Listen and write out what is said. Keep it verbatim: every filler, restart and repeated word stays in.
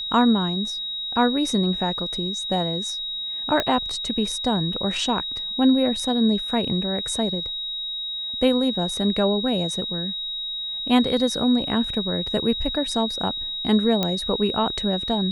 Our minds, our reasoning faculties, that is, are apt to be stunned or shocked when we are suddenly frightened or excited. They leave us and go away, as it were, and it is only afterward that we pick ourselves up and realize what we ought to have done.